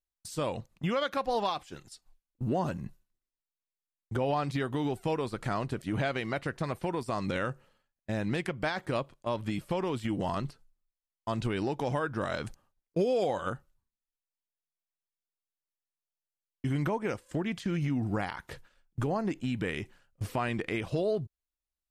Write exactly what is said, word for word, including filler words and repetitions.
So you have a couple of options. One, go onto your Google Photos account if you have a metric ton of photos on there and make a backup of the photos you want onto a local hard drive. Or you can go get a forty-two U rack, go onto eBay, find a whole